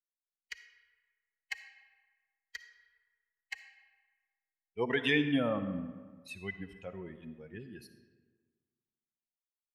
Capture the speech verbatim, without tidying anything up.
Добрый день. Сегодня второе января, если